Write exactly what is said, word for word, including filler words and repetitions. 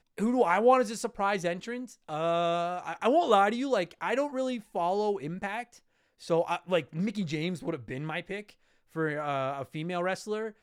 Who do I want as a surprise entrance? Uh, I, I won't lie to you. Like, I don't really follow Impact. So, I, like, Mickie James would have been my pick for uh, a female wrestler.